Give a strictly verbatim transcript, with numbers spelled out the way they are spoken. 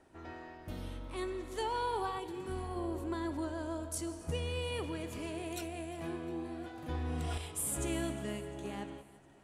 And though I'd move my world to be with him, still the gap